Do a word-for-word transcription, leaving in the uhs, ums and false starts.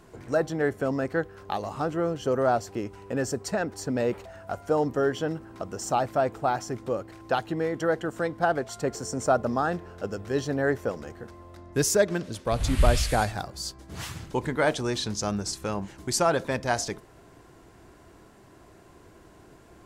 with legendary filmmaker Alejandro Jodorowsky in his attempt to make a film version of the sci-fi classic book. Documentary director Frank Pavich takes us inside the mind of the visionary filmmaker. This segment is brought to you by Sky House. Well, congratulations on this film. We saw it at Fantastic